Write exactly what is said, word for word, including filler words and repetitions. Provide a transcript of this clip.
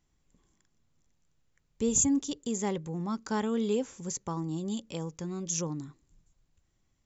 песенки из альбома король лев в исполнении элтона джона